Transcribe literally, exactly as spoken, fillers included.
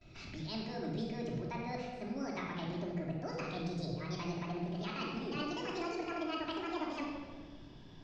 P M ke, menteri ke, jemputan ke, semua tak pakai pelitup muka. Betul tak Ken K J? Ha, ni tanya kepada Menteri Kesihatan. Hmm. Dan kita masih lagi bersama dengan Profesor Madia Doktor Syam.